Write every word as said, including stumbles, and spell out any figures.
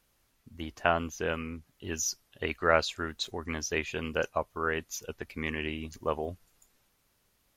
The Tanzim is a grassroots organization that operates at the community level.